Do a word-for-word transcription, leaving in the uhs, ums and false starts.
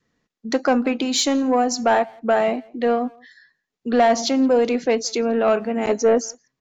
The competition was backed by the Glastonbury Festival organisers